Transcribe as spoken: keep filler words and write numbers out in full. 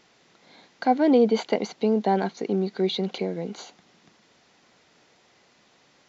currently this step is being done after immigration clearance